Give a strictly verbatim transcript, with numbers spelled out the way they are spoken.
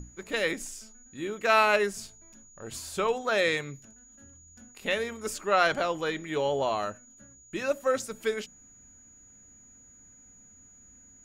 the case, you guys are so lame. Can't even describe how lame you all are. Be the first to finish.